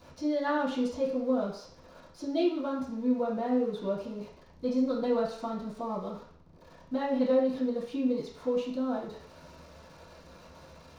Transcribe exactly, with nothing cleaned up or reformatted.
but in an hour she was taken worse. Some neighbour ran to the room where Mary was working. They did not know where to find her father. Mary had only come in a few minutes before she died.